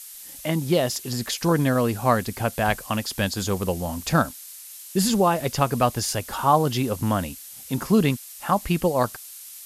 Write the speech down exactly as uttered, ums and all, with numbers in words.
And yes, it is extraordinarily hard to cut back on expenses over the long term. This is why I talk about the psychology of money, including how people are